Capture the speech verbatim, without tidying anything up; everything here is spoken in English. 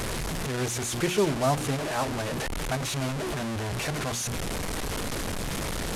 There is a special welfare outlet functioning in the capital city.